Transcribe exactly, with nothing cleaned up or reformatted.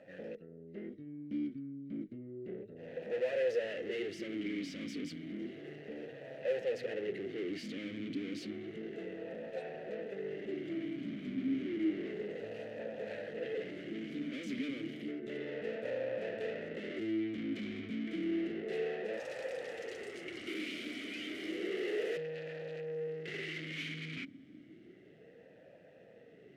The water is at negative seven degrees Celsius. Everything's got to be completely still when you do this. That's a good one.